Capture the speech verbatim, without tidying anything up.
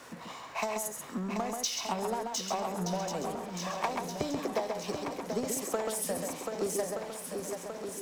has much, a lot of money. I think that this person is a, is a